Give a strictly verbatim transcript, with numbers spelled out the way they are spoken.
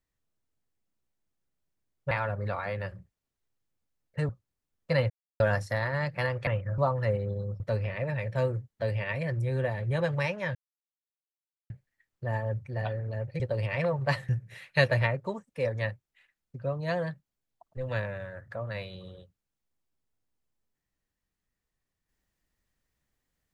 Bao là bị loại nè. Thế cái này rồi là sẽ khả năng cái này. Vân thì Từ Hải với Hoàng Thư. Từ Hải hình như là nhớ mang máng nha, là là là thấy Từ Hải phải không ta? Hay là Từ Hải Cú Kèo nha, tôi không nhớ nữa. Nhưng mà câu này